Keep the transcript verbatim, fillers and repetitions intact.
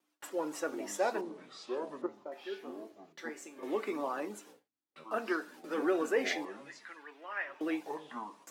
one seventy-seven perspective, tracing the looking lines, under the realization that they could reliably